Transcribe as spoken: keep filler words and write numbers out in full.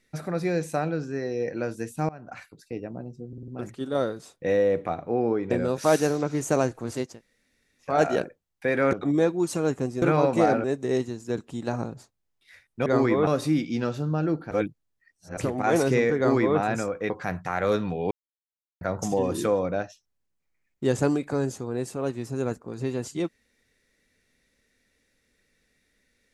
más conocidos estaban los de los de esta banda. Ah, ¿cómo es que llaman esos manes? Alquilados. Epa, uy, Que no. no fallan una fiesta a las cosechas. Fallan. Sabe, Pero A mí me gustan las canciones más no, mano. grandes de ellas, de Alquiladas. No, uy, no, Pegajoso. sí, y no son malucas. Lo que Son pasa es buenas, son que, uy, pegajosas. mano, eh, cantaron mucho, cantaron como dos Sí. horas. Y ya están muy canciones, son las fiestas de las cosechas. Siempre